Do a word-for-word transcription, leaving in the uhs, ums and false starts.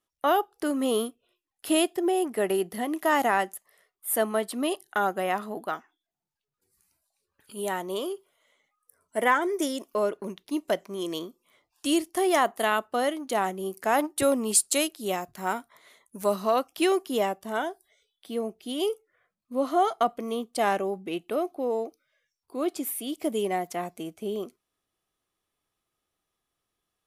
अब तुम्हें खेत में गड़े धन का राज समझ में आ गया होगा। यानी रामदीन और उनकी पत्नी ने तीर्थ यात्रा पर जाने का जो निश्चय किया था वह क्यों किया था? क्योंकि वह अपने चारों बेटों को कुछ सीख देना चाहते थे।